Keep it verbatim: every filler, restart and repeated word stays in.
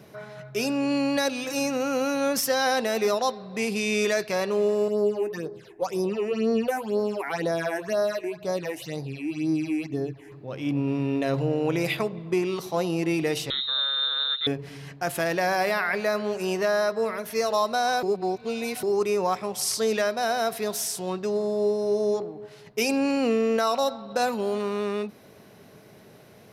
إن الإنسان لربه لكنود وإنه على ذلك لشهيد وإنه لحب الخير لشديد أفلا يعلم إذا بعثر ما بطن الفور وحصل ما في الصدور إن ربهم